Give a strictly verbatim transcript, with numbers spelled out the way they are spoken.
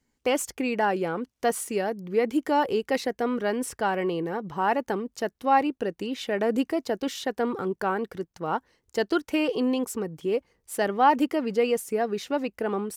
test क्रीडायां तस्य द्व्यधिक एकशतं रन्स् कारणेन भारतं चत्वारि प्रति षडधिक चतुःशतं अङ्कान् कृत्वा चतुर्थे इन्निङ्ग्स् मध्ये सर्वाधिकविजयस्य विश्वविक्रमं